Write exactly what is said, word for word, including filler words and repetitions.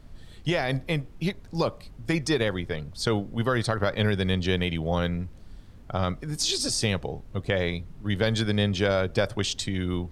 Yeah, and, and he, look, they did everything. So we've already talked about Enter the Ninja in eighty-one. Um, it's just a sample, okay? Revenge of the Ninja, Death Wish two,